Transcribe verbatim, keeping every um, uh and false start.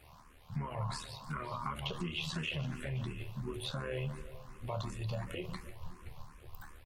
Marks. Uh, after each session ended, would say, "But is it epic?"